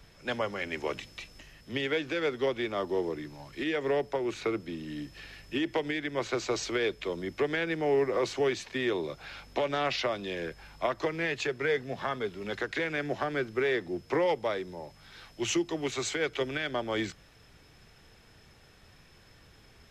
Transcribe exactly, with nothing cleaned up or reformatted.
Nemojmo je ni voditi. Mi već devet godina govorimo i Evropa u Srbiji, i pomirimo se sa svetom, i promenimo svoj stil, ponašanje. Ako neće breg Muhamedu, neka krene Muhamed bregu, probajmo. U sukobu sa svetom nemamo iz...